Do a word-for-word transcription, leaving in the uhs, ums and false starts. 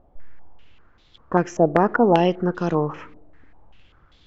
Как собака лает на коров.